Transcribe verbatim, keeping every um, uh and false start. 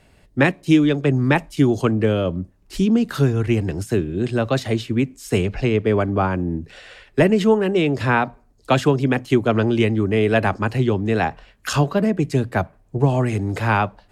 แมทธิวยังเป็นแมทธิวคนเดิมที่ไม่เคยเรียนหนังสือแล้วก็ใช้ชีวิตเสเพลไปวันๆและในช่วงนั้นเองครับก็ช่วงที่แมทธิวกำลังเรียนอยู่ในระดับมัธยมนี่แหละเขาก็ได้ไปเจอกับลอเรนครับ